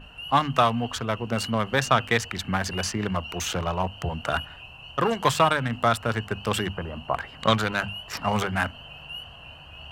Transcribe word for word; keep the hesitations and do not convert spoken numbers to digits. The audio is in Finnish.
antaumuksella, kuten sanoin, Vesa Keskismäisillä silmäpusseilla loppuun tää runkosarja, niin päästään sitten tosipelien pariin. On se näin. On se näin.